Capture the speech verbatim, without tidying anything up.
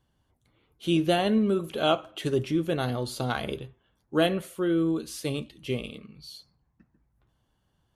He then moved up to the juvenile side, Renfrew Saint James.